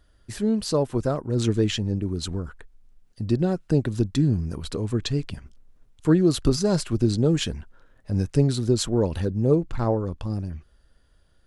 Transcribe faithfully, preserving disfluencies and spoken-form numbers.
He threw himself without reservation into his work, and did not think of the doom that was to overtake him, for he was possessed with his notion, and the things of this world had no power upon him.